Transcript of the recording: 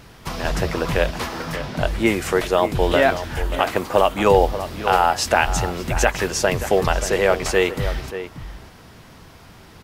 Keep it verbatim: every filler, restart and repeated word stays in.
Now take a look at uh, you, for example, and yeah. I can pull up your uh, stats in exactly the same format. So here I can see